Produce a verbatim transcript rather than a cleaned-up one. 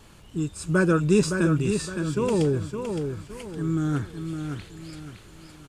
It's better this than this. So, I'm, uh, I'm, uh,